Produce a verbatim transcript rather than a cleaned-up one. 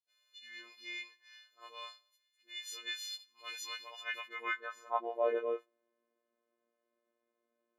Aber wie so ist manchmal noch ein abgeholtenes Abo weiteres.